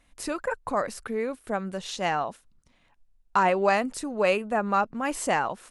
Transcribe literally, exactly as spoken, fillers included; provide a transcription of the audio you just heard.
took a corkscrew from the shelf. I went to wake them up myself.